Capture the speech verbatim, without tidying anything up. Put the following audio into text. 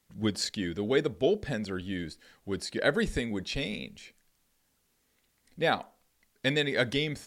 would skew. The way the bullpens are used would skew. Everything would change. Now, and then a game